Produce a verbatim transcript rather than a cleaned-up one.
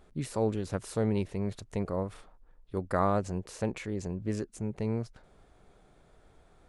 You soldiers have so many things to think of. Your guards and sentries and visits and things.